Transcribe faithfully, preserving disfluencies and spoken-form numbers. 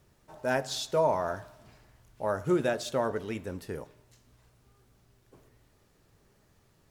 that star or who that star would lead them to.